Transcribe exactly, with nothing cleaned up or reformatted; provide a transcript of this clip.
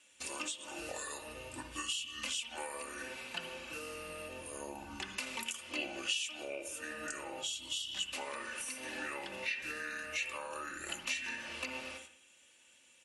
Once in a while, but this is my, um, one of my small females. This is my female G H I N G.